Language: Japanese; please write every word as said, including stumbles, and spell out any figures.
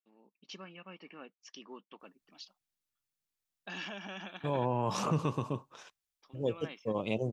一番やばい時は月ごとかで言ってました。ああ。とんでもないですよ。やるん